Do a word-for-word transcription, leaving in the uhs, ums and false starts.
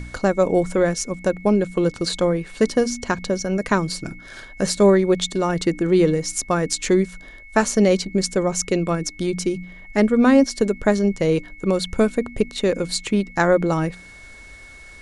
clever authoress of that wonderful little story Flitters, Tatters and the Counsellor, a story which delighted the realists by its truth, fascinated Mister Ruskin by its beauty, and remains to the present day the most perfect picture of street Arab life.